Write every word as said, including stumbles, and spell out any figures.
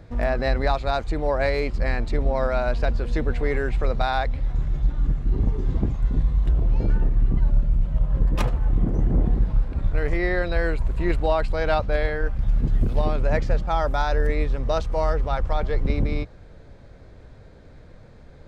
And then we also have two more eights and two more uh, sets of super tweeters for the back. They're here, and there's the fuse blocks laid out there, as long as the excess power batteries and bus bars by Project D B.